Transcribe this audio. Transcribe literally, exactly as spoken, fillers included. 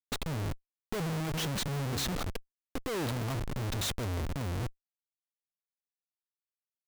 where the merchants knew the secret, there is nothing to spend upon.